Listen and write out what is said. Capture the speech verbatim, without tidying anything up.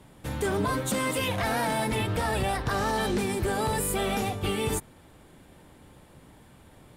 또 멈추지 않을 거야 어느 곳에